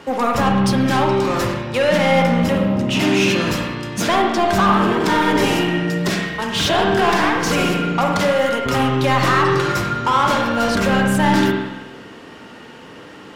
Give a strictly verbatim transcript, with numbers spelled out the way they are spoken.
We're up to no good, you're heading to what you should. Spent up all your money on sugar and tea. Oh, did it make you happy? All of those drugs and